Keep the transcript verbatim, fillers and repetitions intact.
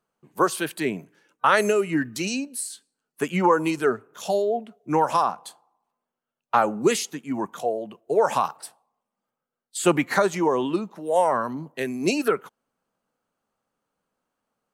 Verse fifteen, I know your deeds, that you are neither cold nor hot. I wish that you were cold or hot. So because you are lukewarm and neither